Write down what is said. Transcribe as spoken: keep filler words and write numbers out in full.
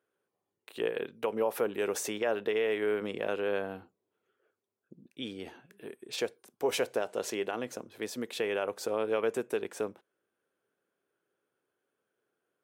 Och de jag följer och ser, det är ju mer eh, i kött, på köttätarsidan liksom. Det finns ju mycket tjejer där också. Jag vet inte liksom.